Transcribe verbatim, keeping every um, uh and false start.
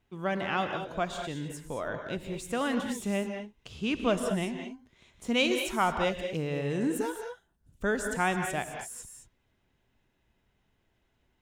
run out of questions for. If you're still interested, keep listening. Today's topic is first time sex.